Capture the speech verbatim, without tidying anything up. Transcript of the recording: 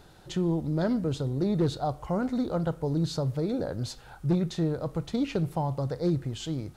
Two members and leaders are currently under police surveillance due to a petition filed by the A P C